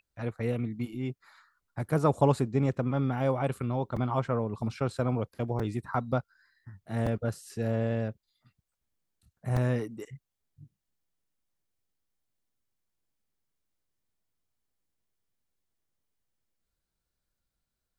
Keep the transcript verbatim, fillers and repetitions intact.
عارف هيعمل بيه ايه هكذا وخلاص، الدنيا تمام معاه، وعارف ان هو كمان عشرة ولا خمستاشر سنة مرتبه هيزيد حبة. آه بس آه آه د-